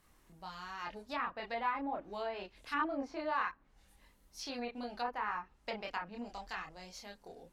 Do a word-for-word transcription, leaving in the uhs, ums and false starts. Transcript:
บ้าทุกอย่างเป็นไปได้หมดเว้ยถ้ามึงเชื่อชีวิตมึงก็จะเป็นไปตามที่มึงต้องการเว้ยเชื่อกู